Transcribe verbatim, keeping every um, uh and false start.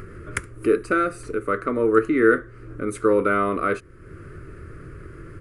Git test. If I come over here and scroll down, I